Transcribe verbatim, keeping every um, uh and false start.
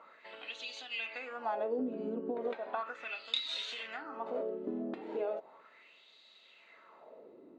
നമ്മുടെ സീസണിലൊക്കെ ഇത് നനവും ഈർപ്പവും കെട്ടാത്ത സ്ഥലത്ത് വെച്ചിരുന്നാൽ നമുക്ക് അത്യാവശ്യം